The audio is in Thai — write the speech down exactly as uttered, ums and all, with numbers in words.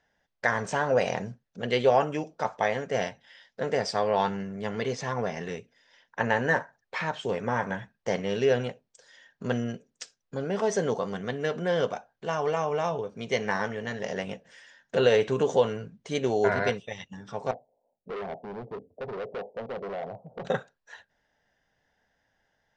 การสร้างแหวน มันจะย้อนยุคกลับไปตั้งแต่ ตั้งแต่ Sauron ยังไม่ได้สร้างแหวนเลย อันนั้นน่ะภาพสวยมากนะ แต่เนื้อเรื่องเนี่ย มัน มันไม่ค่อยสนุกอะ เหมือนมันเนิบ ๆ อะ เล่า ๆ ๆ แบบมีแต่น้ำอยู่นั่นแหละ อะไรเงี้ย ก็เลยทุก ๆ คนที่ดูอที่เป็นา แฟนนะ เขาก็ เวลาดีที่สุด ก็ถือว่าจบตั้งแต่เวลานั้น